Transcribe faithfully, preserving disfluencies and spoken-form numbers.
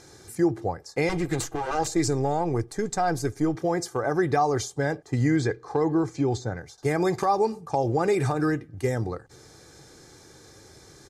fuel points. And you can score all season long with two times the fuel points for every dollar spent to use at Kroger Fuel Centers. Gambling problem? Call one eight hundred gambler.